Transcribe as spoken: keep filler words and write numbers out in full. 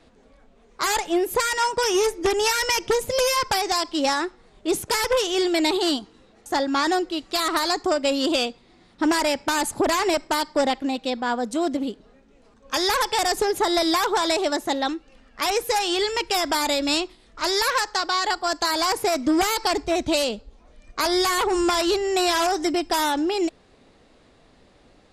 और इंसानों को इस दुनिया में किस लिए पैदा किया इसका भी इल्म नहीं। मुसलमानों की क्या हालत हो गई है हमारे पास कुरान पाक को रखने के बावजूद भी। अल्लाह के रसूल सल्लल्लाहु अलैहि वसल्लम ऐसे इल्म के बारे में अल्लाह तबारक व तआला से दुआ करते थे, अल्लाहुम्मा इन्नी अऊज़ु बिका मिन